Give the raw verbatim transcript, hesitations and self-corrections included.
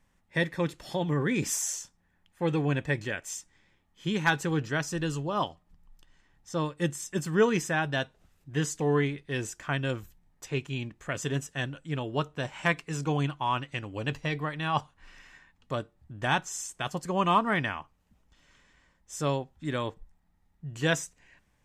head coach Paul Maurice for the Winnipeg Jets. He had to address it as well. So it's it's really sad that this story is kind of taking precedence, and you know what the heck is going on in Winnipeg right now. But that's that's what's going on right now. So, you know, just